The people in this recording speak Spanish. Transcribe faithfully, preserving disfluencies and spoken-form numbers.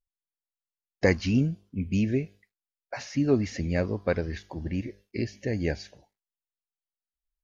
Tallin Vive ha sido diseñado para descubrir este hallazgo.